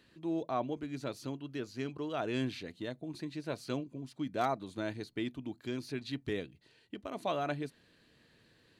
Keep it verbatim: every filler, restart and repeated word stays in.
A mobilização do Dezembro Laranja, que é a conscientização com os cuidados, né, a respeito do câncer de pele. E para falar a respeito